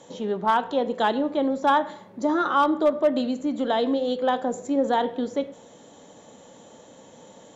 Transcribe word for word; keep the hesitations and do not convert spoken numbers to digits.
कृषि विभाग के अधिकारियों के अनुसार जहां आमतौर पर डीवीसी जुलाई में एक लाख अस्सी हजार क्यूसेक